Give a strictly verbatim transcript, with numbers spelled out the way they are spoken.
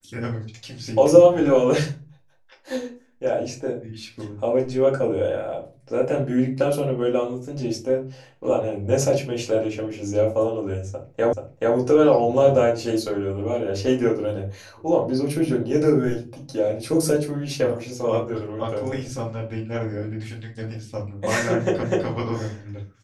Gelemem kimse O gitsin. zaman bile olur. Ya işte Değişik olur. hava civa kalıyor ya. Zaten büyüdükten sonra böyle anlatınca işte ulan hani ne saçma işler yaşamışız ya falan oluyor insan. Ya, ya muhtemelen onlar da aynı şeyi söylüyordur var ya şey diyordur hani ulan biz o çocuğu niye dövmeye gittik yani çok saçma bir iş Ya yapmışız falan ak diyordur akıllı muhtemelen. insanlar değiller ya. Öyle düşündükleri insanlar. Hala aynı ka- kafada olabilirler.